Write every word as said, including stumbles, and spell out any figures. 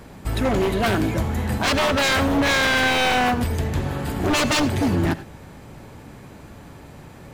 Irlanda aveva una, una banchina